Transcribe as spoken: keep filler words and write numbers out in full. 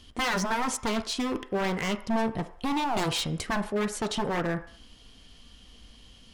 There is no statute or enactment of any nation to enforce such an order.